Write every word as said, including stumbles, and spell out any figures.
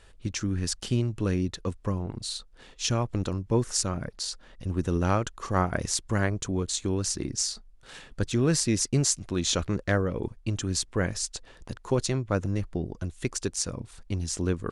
he drew his keen blade of bronze, sharpened on both sides, and with a loud cry sprang towards Ulysses. But Ulysses instantly shot an arrow into his breast that caught him by the nipple and fixed itself in his liver.